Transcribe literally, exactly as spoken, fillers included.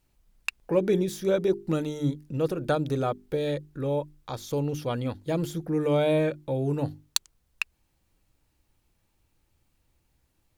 Klo beni suɛ be kplani Notre Dame de la Paix lɔ asɔnu suaniyɔ. Yam su klo lɔɛ ɔwɔnɔ.